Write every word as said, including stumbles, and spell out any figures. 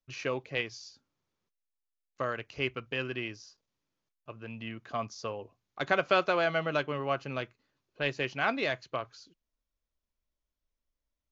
showcase for the capabilities of the new console. I kind of felt that way. I remember like when we were watching like PlayStation and the Xbox